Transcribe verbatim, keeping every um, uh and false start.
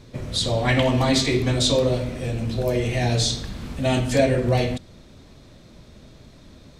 So I know in my state, Minnesota, an employee has an unfettered right